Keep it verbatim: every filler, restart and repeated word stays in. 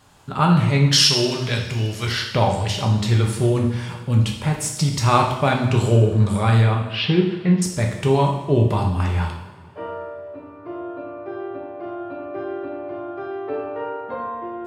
An hängt schon der doofe Storch am Telefon und petzt die Tat beim Drogenreiher Schilfinspektor Obermeier.